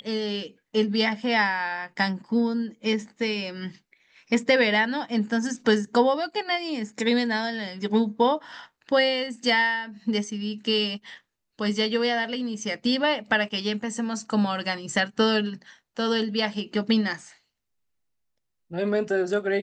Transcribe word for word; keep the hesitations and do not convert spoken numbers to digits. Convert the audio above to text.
eh, el viaje a Cancún este, mm, este verano. Entonces, pues como veo que nadie escribe nada en el grupo, pues ya decidí que pues ya yo voy a dar la iniciativa para que ya empecemos como a organizar todo el, todo el viaje. ¿Qué opinas? No inventes, yo creí